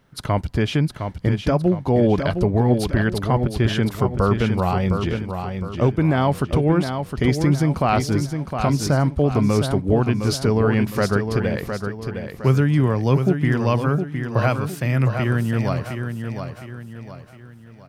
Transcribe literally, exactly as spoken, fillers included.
It's competition, competition, and double gold double at the World Spirits the Competition World for Bourbon, Rye, and Gin. Open now for tours, now for tastings, tours, and classes. And classes. Come sample the most awarded distillery in Frederick today. Frederick today. Whether you are a local beer lover or have a fan of beer in your life.